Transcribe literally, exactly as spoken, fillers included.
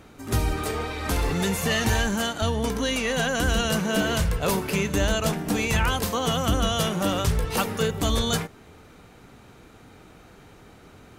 من سناها أو ضياها أو كذا ربي عطاها حط طلت